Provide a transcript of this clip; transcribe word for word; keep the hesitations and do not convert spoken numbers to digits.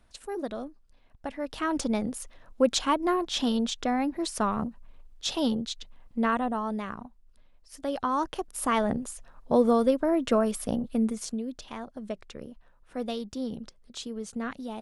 for a little, but her countenance, which had not changed during her song, changed not at all now. So they all kept silence, although they were rejoicing in this new tale of victory, for they deemed that she was not yet